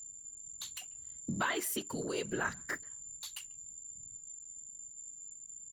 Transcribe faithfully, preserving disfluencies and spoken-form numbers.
Bicycle way black.